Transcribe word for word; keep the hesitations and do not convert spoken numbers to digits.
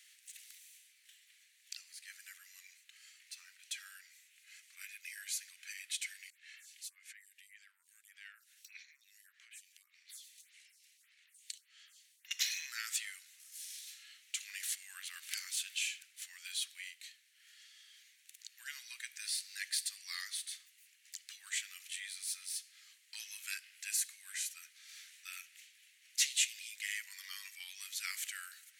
I was giving everyone time to turn, but I didn't hear a single page turning, so I figured you either were already there or you're pushing buttons. Matthew twenty-four is our passage for this week. We're going to look at this next to last portion of Jesus' Olivet Discourse, the, the teaching he gave on the Mount of Olives after